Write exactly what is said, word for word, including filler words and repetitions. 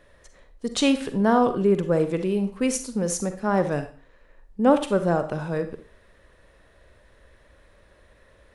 The chief now led Waverley in quest of Miss Mac Ivor, not without the hope